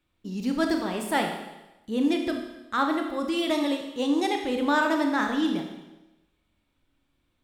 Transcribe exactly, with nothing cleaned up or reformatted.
ഇരുപത് വയസ്സായി, എന്നിട്ടും അവന് പൊതുയിടങ്ങളിൽ എങ്ങനെ പെരുമാറണമെന്ന് അറിയില്ല.